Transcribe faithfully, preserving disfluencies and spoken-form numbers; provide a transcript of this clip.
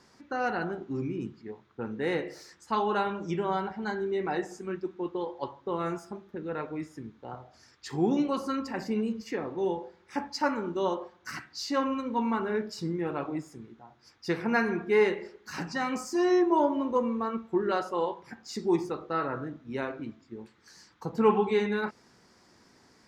했다라는 의미이지요. 그런데 사울은 이러한 하나님의 말씀을 듣고도 어떠한 선택을 하고 있습니까? 좋은 것은 자신이 취하고 하찮은 것, 가치 없는 것만을 진멸하고 있습니다. 즉 하나님께 가장 쓸모없는 것만 골라서 바치고 있었다라는 이야기이지요. 겉으로 보기에는